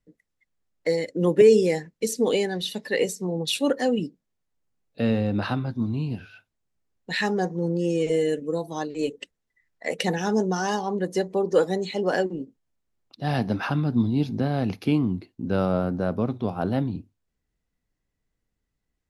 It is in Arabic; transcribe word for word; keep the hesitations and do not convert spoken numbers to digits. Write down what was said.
آه، نوبية، اسمه ايه؟ انا مش فاكرة اسمه، مشهور قوي. آه محمد منير. محمد منير، برافو عليك. آه، كان عامل معاه عمرو دياب برضو اغاني حلوة قوي. لا ده محمد منير ده الكينج ده ده برضو عالمي.